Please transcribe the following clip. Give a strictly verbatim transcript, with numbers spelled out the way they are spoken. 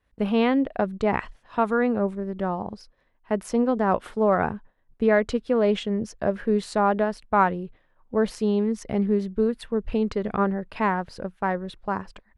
The hand of death, hovering over the dolls, had singled out Flora, the articulations of whose sawdust body were seams and whose boots were painted on her calves of fibrous plaster.